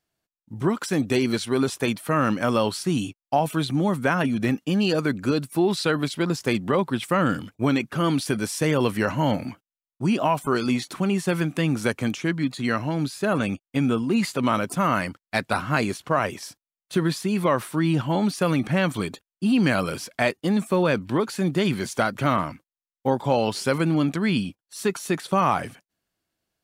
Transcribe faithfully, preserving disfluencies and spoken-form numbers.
Brooks and Davis Real Estate Firm, L L C, offers more value than any other good full-service real estate brokerage firm when it comes to the sale of your home. We offer at least twenty-seven things that contribute to your home selling in the least amount of time at the highest price. To receive our free home selling pamphlet, email us at info at brooks and davis dot com or call seven one three, six six five,